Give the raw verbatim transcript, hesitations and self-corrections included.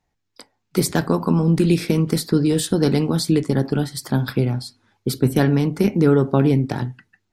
Destacó como un diligente estudioso de lenguas y literaturas extranjeras, especialmente de Europa oriental.